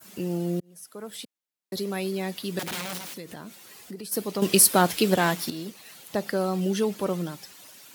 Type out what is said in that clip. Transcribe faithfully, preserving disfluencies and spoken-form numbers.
skoro všichni, kteří mají nějaký background ze světa, když se potom i zpátky vrátí, tak můžou porovnat.